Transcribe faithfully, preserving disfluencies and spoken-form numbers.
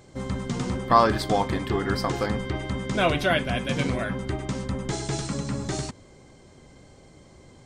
Probably just walk into it or something. No, we tried that. That didn't work.